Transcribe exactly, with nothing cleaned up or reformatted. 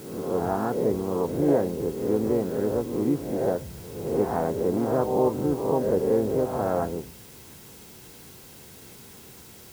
la tecnología, inversión de empresas turísticas, se caracteriza por sus competencias para la gestión